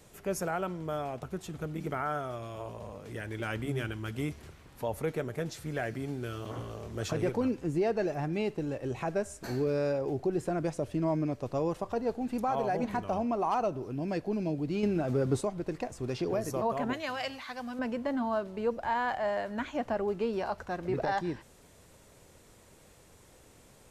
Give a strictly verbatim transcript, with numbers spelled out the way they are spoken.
في كاس العالم ما اعتقدش انه كان بيجي معاه يعني لاعبين، يعني لما جه في افريقيا ما كانش فيه لاعبين مشاهير. قد يكون زياده لاهميه الحدث وكل سنه بيحصل فيه نوع من التطور، فقد يكون في بعض اللاعبين حتى هم اللي عرضوا ان هم يكونوا موجودين بصحبه الكاس، وده شيء وارد. هو كمان يا وائل حاجه مهمه جدا، هو بيبقى ناحيه ترويجيه اكتر، بيبقى بالتأكيد.